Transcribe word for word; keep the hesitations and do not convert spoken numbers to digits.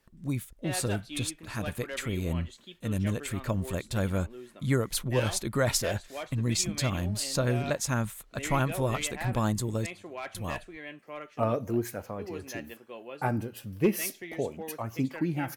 We've yeah, also just had a victory in, in a military conflict over Europe's worst now, aggressor yes, in recent times. And, so uh, let's have a triumphal arch that combines it. all those Thanks for watching. As well. Uh, there was that idea too. That and at this point, I think we have